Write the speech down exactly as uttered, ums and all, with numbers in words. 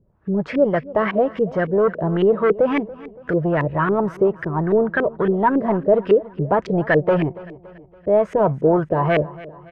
मुझे लगता है कि जब लोग अमीर होते हैं तो वे आराम से कानून का उल्लंघन करके बच निकलते हैं। पैसा बोलता है।